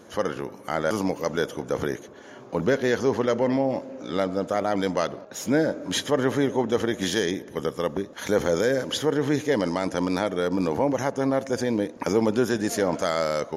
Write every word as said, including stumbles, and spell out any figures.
تفرجوا على زوج مقابلات كوب دافريك والباقي ياخذوه في الابونمون نتاع العام اللي من بعده. السنه مش تفرجوا فيه الكوب دافريك الجاي بقدره ربي، خلاف هذايا مش تفرجوا فيه كامل معناتها من نهار من نوفمبر حتى نهار ثلاثين ماي. هذوما دوز اديسيون تاع